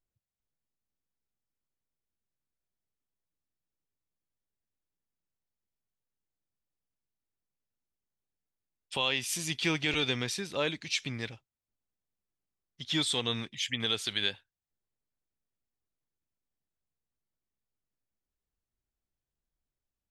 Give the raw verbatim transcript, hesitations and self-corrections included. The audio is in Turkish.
Faizsiz iki yıl geri ödemesiz aylık üç bin lira. iki yıl sonranın üç bin lirası bir de.